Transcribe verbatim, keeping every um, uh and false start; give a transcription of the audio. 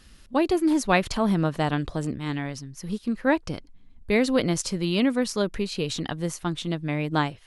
Why doesn't his wife tell him of that unpleasant mannerism so he can correct it? Bears witness to the universal appreciation of this function of married life.